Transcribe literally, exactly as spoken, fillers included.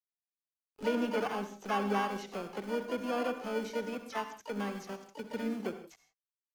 Weniger als zwei Jahre später wurde die Europäische Wirtschaftsgemeinschaft gegründet.